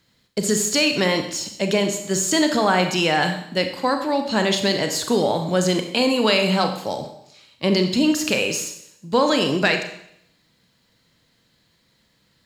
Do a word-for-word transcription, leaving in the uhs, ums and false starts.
It's a statement against the cynical idea that corporal punishment at school was in any way helpful. And in Pink's case, bullying by